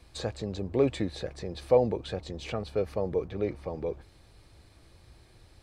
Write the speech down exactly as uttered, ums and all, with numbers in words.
settings and Bluetooth settings, phone book settings, transfer phone book, delete phone book.